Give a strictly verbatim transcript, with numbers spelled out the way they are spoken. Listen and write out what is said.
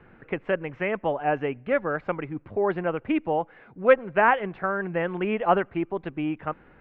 could set an example as a giver, somebody who pours into other people, wouldn't that in turn then lead other people to become